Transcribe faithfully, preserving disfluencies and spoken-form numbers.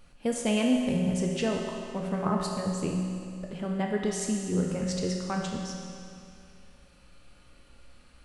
He'll say anything as a joke or from obstinacy, but he'll never deceive you against his conscience.